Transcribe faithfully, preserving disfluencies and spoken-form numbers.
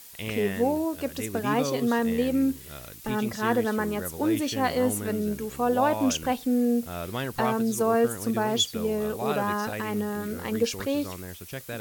Okay, wo gibt es Bereiche in meinem Leben, ähm, gerade wenn man jetzt unsicher ist, wenn du vor Leuten sprechen ähm, sollst zum Beispiel oder eine, ein Gespräch